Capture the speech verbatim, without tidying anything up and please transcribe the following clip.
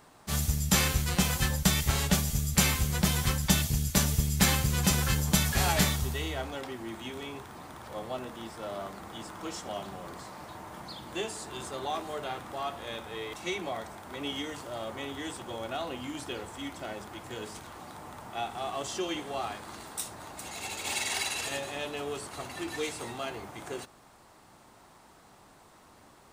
I'm going to be reviewing uh, one of these um, these push lawnmowers. This is a lawnmower that I bought at a Kmart many years uh, many years ago, and I only used it a few times because uh, I'll show you why. And, and it was a complete waste of money because